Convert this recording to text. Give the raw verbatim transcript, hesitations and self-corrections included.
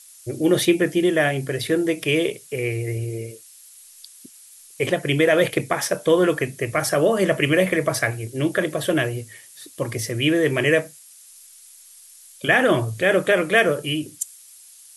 Uno siempre tiene la impresión de que eh, es la primera vez que pasa todo lo que te pasa a vos, es la primera vez que le pasa a alguien, nunca le pasó a nadie, porque se vive de manera, claro, claro, claro, claro, y